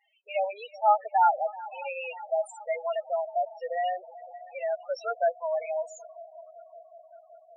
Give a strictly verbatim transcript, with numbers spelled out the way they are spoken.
you know, when you talk about a community that they want to feel invested in, you know, for sure, that's millennials.